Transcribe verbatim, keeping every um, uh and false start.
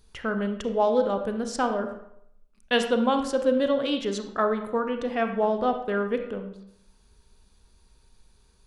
determined to wall it up in the cellar, as the monks of the Middle Ages are recorded to have walled up their victims.